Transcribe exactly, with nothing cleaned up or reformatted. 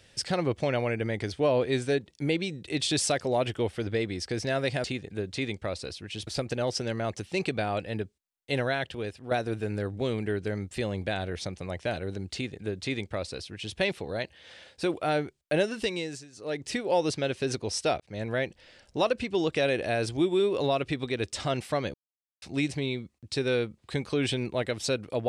It's kind of a point I wanted to make as well, is that maybe it's just psychological for the babies, because now they have teeth, the teething process, which is something else in their mouth to think about and to interact with, rather than their wound or them feeling bad or something like that, or them teething, the teething process, which is painful, right? So uh, another thing is, is like to all this metaphysical stuff, man, right? A lot of people look at it as woo-woo. A lot of people get a ton from it. Leads me to the conclusion, like I've said a while